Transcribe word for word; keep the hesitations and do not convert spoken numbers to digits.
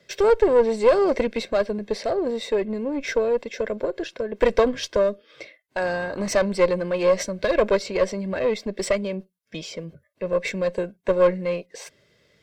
Что ты вот сделала, три письма ты написала за сегодня, ну и чё, это чё, работа, что ли? При том, что э, на самом деле на моей основной работе я занимаюсь написанием писем. И, в общем, это довольно